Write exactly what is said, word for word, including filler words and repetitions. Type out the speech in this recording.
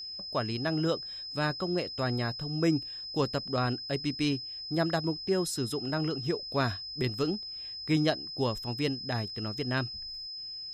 quản lý năng lượng và công nghệ tòa nhà thông minh của tập đoàn a pê pê nhằm đạt mục tiêu sử dụng năng lượng hiệu quả, bền vững, ghi nhận của phóng viên Đài Tiếng nói Việt Nam.